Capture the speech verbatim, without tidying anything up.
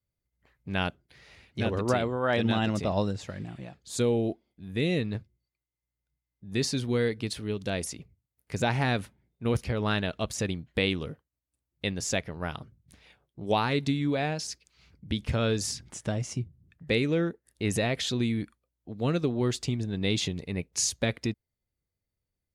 Not, yeah, not we're right. We're right in line with all this right now. Yeah. So then, this is where it gets real dicey, because I have North Carolina upsetting Baylor in the second round. Why do you ask? Because it's dicey. Baylor is actually one of the worst teams in the nation in expected